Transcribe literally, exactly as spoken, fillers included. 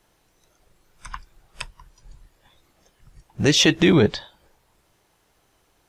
This should do it.